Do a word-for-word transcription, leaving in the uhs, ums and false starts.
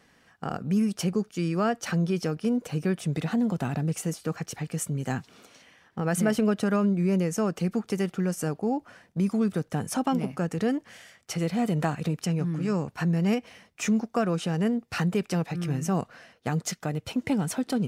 미 제국주의와 장기적인 대결 준비를 하는 거다라는 메시지도 같이 밝혔습니다. 어, 말씀하신 네. 것처럼 유엔에서 대북 제재를 둘러싸고 미국을 비롯한 서방 네. 국가들은 제재를 해야 된다 이런 입장이었고요. 음. 반면에 중국과 러시아는 반대 입장을 밝히면서 음. 양측 간의 팽팽한 설전이